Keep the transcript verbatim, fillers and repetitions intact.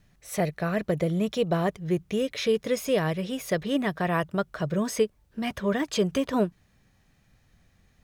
सरकार बदलने के बाद वित्तीय क्षेत्र से आ रही सभी नकारात्मक खबरों से मैं थोड़ा चिंतित हूँ।